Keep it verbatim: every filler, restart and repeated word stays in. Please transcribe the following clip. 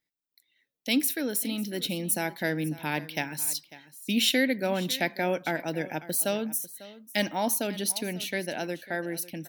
Thanks for listening to the Chainsaw Carving Podcast. Be sure to go and check out our other episodes, and also just to ensure that other carvers can